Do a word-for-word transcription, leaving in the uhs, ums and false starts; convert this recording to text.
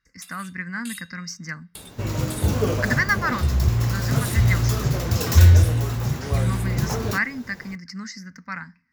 И встал с бревна, на котором сидел. А давай наоборот. Предложил огляделся. Его появился парень, так и не дотянувшись до топора.